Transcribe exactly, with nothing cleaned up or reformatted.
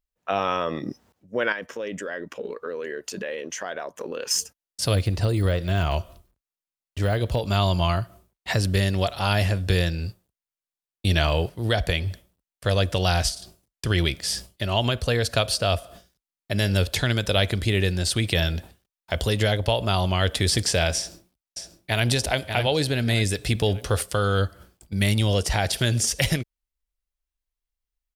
um, when I played Dragapult earlier today and tried out the list. So I can tell you right now, Dragapult Malamar has been what I have been, you know, repping for like the last three weeks in all my Players Cup stuff. And then the tournament that I competed in this weekend, I played Dragapult Malamar to success. And I'm just, I'm, I've always been amazed that people prefer manual attachments and